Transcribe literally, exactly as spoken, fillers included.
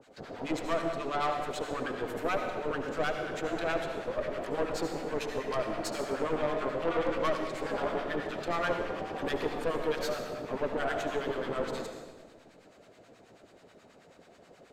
These buttons allow for someone to deflect or retract the trim tabs with one simple push of a button. So they're no longer holding the buttons for long periods of time, and they can focus on what they're actually doing in the most.